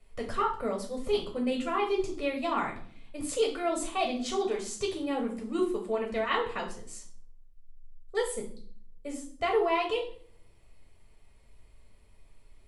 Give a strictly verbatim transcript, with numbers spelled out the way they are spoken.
The Cop Girls will think when they drive into their yard and see a girl's head and shoulders sticking out of the roof of one of their outhouses. Listen, is that a wagon?